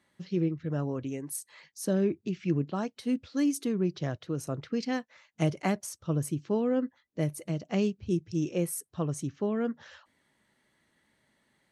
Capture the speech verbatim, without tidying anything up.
hearing from our audience. So if you would like to, please do reach out to us on Twitter at Apps Policy Forum. That's at A P P S Policy Forum.